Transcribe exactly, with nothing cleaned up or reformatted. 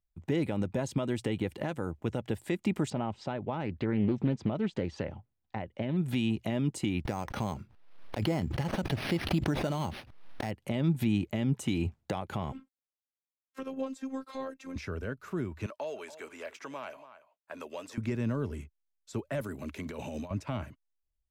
Big on the best Mother's Day gift ever with up to fifty percent off site-wide during Movement's Mother's Day sale at M V M T dot com. Again, that's up to fifty percent off at M V M T dot com. For the ones who work hard to ensure their crew can always go the extra mile, and the ones who get in early so everyone can go home on time.